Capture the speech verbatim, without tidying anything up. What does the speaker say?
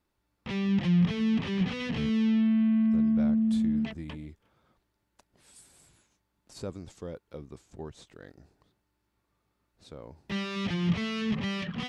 Then back to the seventh fret of the fourth string. So